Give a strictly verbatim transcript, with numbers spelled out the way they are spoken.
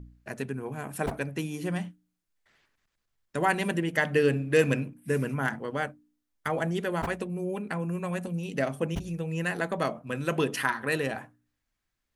อาจจะเป็นแบบว่าสลับกันตีใช่ไหมแต่ว่าอันนี้มันจะมีการเดินเดินเหมือนเดินเหมือนหมากแบบว่าเอาอันนี้ไปวางไว้ตรงนู้นเอานู้นวางไว้ตรงนี้เดี๋ยวคนนี้ยิงตรงนี้นะแล้วก็แบบเหมือนระเบิดฉากได้เลยอะ